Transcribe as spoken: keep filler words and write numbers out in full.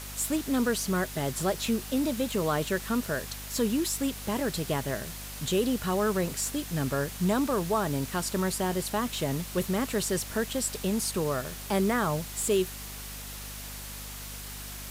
Sleep Number smart beds let you individualize your comfort, so you sleep better together. J D Power ranks Sleep Number number one in customer satisfaction with mattresses purchased in-store. And now, save